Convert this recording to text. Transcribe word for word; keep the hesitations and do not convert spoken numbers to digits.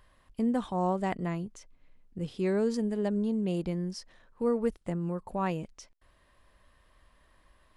In the hall that night, the heroes and the Lemnian maidens who were with them were quiet.